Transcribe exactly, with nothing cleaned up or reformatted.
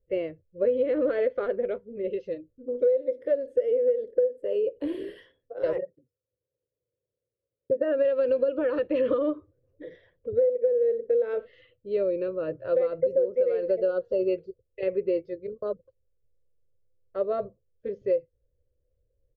हैं, वही है हमारे फादर ऑफ नेशन। बिल्कुल सही, बिल्कुल सही। तो मेरा मनोबल बढ़ाते रहो। बिल्कुल बिल्कुल। आप ये हुई ना बात। अब आप भी दो सवाल का जवाब सही दे चुकी, मैं भी दे चुकी हूँ। अब अब आप फिर से